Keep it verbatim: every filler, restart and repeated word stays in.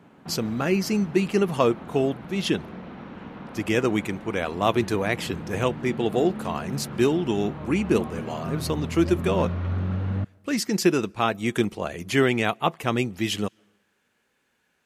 This amazing beacon of hope called Vision. Together we can put our love into action to help people of all kinds build or rebuild their lives on the truth of God. Please consider the part you can play during our upcoming Vision.